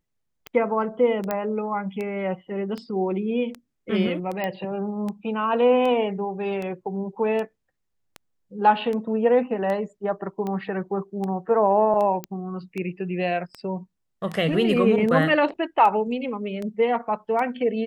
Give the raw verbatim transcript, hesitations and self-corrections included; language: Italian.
che a volte è bello anche essere da soli e Mhm. vabbè, c'è un finale dove comunque lascia intuire che lei stia per conoscere qualcuno, però con uno spirito diverso. Ok, quindi Quindi non me comunque lo aspettavo minimamente, ha fatto anche